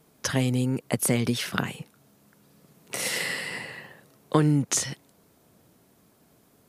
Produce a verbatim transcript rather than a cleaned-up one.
Training Erzähl dich frei. Und